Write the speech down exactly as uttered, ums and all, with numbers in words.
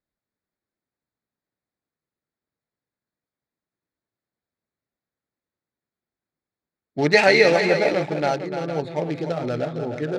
ودي حقيقة، وإحنا فعلًا كنا قاعدين أنا وأصحابي كده على القهوة وكده